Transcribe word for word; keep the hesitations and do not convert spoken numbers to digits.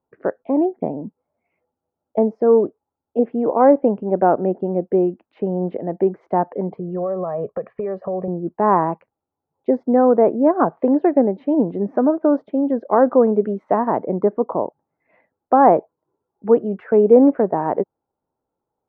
for anything. And so if you are thinking about making a big change and a big step into your light, but fear is holding you back, just know that, yeah, things are going to change. And some of those changes are going to be sad and difficult. But what you trade in for that is